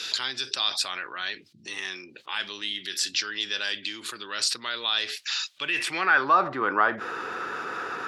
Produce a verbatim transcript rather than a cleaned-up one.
kinds of thoughts on it, right? And I believe it's a journey that I do for the rest of my life, but it's one I love doing, right?